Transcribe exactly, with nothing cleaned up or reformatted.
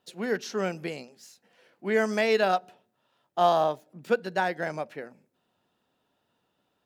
We are truant beings. We are made up of, put the diagram up here.